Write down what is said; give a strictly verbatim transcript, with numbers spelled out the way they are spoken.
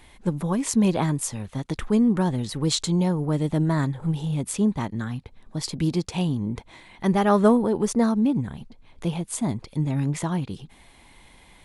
The voice made answer that the twin brothers wished to know whether the man whom he had seen that night was to be detained, and that although it was now midnight, they had sent in their anxiety.